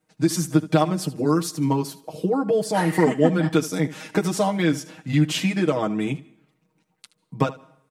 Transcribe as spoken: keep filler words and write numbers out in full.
This is the dumbest, worst, most horrible song for a woman to sing. Because the song is, you cheated on me, but